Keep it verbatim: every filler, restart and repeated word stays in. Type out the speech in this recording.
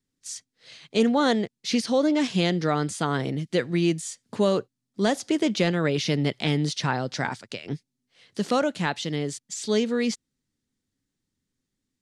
In one, she's holding a hand-drawn sign that reads, quote, "Let's be the generation that ends child trafficking." The photo caption is, "Slavery